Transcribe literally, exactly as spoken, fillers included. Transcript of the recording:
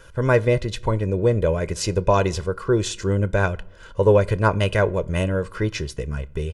From my vantage point in the window, I could see the bodies of her crew strewn about, although I could not make out what manner of creatures they might be.